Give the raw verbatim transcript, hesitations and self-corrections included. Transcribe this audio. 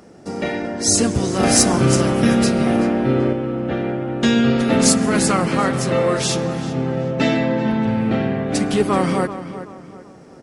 Simple love songs like that to you. To express our hearts in worship. To give our heart